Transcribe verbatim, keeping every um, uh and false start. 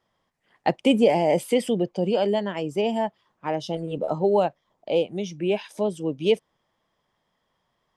ابتدي اسسه بالطريقه اللي انا عايزاها، علشان يبقى هو آه، مش بيحفظ وبيفهم